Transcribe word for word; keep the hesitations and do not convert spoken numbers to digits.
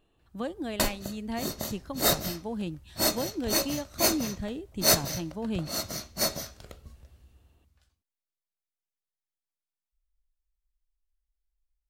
Với người này nhìn thấy thì không trở thành vô hình, với người kia không nhìn thấy thì trở thành vô hình.